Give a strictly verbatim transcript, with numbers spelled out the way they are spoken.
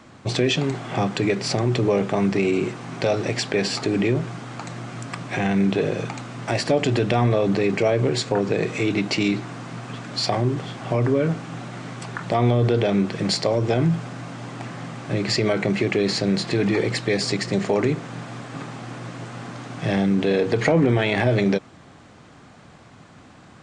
Demonstration how to get sound to work on the Dell X P S Studio, and uh, I started to download the drivers for the A D T sound hardware, downloaded and installed them, and you can see my computer is in Studio X P S sixteen forty, and uh, the problem I am having that